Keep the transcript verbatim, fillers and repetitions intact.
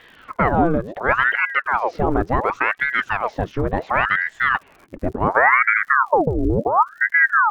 Le position en matière de sécurité des services sociaux et d'assurance.